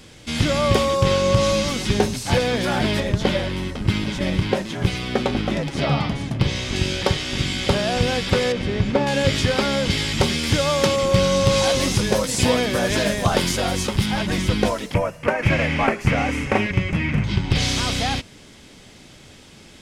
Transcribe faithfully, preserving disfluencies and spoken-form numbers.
goes insane. And that crazy manager goes insane. At least the forty-fourth president likes us. At least the forty-fourth president likes us.